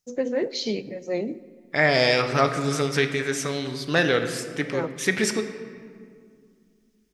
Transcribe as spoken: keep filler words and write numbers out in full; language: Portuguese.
Coisas antigas, hein? É, os rocks dos anos oitenta são os melhores. Tipo, Não. sempre escuto.